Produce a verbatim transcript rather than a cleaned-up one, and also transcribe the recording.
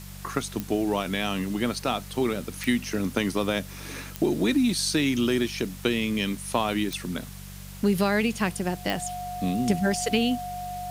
crystal ball right now, and we're going to start talking about the future and things like that. Well, where do you see leadership being in five years from now? We've already talked about this. Mm. Diversity,